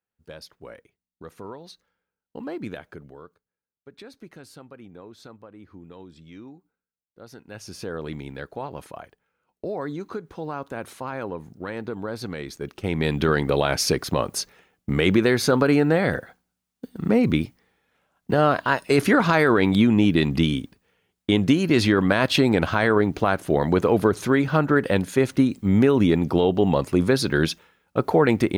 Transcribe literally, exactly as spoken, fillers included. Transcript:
best way. Referrals? Well, maybe that could work. But just because somebody knows somebody who knows you doesn't necessarily mean they're qualified. Or you could pull out that file of random resumes that came in during the last six months. Maybe there's somebody in there. Maybe. Now, I, if you're hiring, you need Indeed. Indeed is your matching and hiring platform with over three hundred fifty million global monthly visitors, according to